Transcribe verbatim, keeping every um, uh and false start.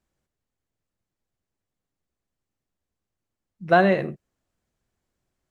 Dale,